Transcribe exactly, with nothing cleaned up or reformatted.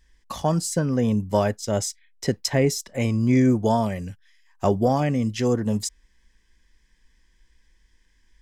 constantly invites us to taste a new wine, a wine in Jordan of